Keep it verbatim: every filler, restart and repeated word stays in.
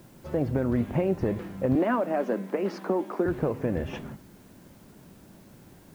This thing's been repainted, and now it has a base coat, clear coat finish.